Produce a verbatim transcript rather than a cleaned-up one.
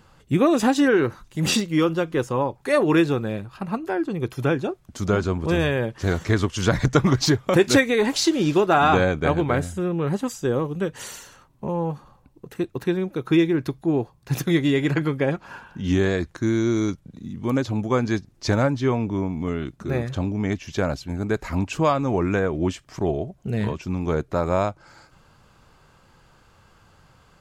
이거는 사실 김기식 위원장께서 꽤 오래전에 한 한 달 전인가 두 달 전? 두 달 전부터 네. 제가 계속 주장했던 거죠. 대책의 네. 핵심이 이거다라고 네, 네, 네. 말씀을 하셨어요. 근데 어, 어떻게 어떻게 됩니까? 그 얘기를 듣고 대통령이 얘기를 한 건가요? 예, 그 이번에 정부가 이제 재난지원금을 그 네. 전 국민에게 주지 않았습니까? 근데 당초와는 원래 오십 퍼센트 네. 어, 주는 거였다가